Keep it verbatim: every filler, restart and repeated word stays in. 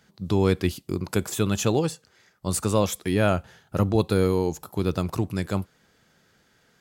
до этой, как все началось, он сказал, что я работаю в какой-то там крупной компании.